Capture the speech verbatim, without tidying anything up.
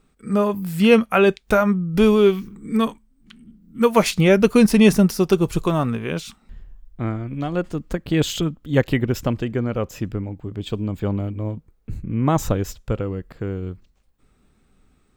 No wiem, ale tam były, no, no właśnie, ja do końca nie jestem do tego przekonany, wiesz? No ale to tak jeszcze, jakie gry z tamtej generacji by mogły być odnowione? No masa jest perełek